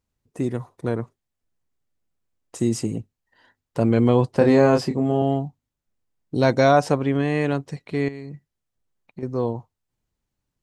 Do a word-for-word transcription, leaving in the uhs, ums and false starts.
tiro, claro. Sí, sí. También me gustaría así como la casa primero antes que, que todo.